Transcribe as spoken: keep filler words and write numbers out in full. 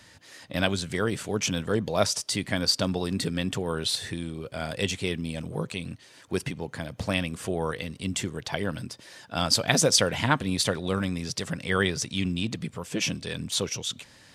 And I was very fortunate, very blessed to kind of stumble into mentors who uh, educated me on working with people kind of planning for and into retirement. Uh, so as that started happening, you start learning these different areas that you need to be proficient in: Social Security,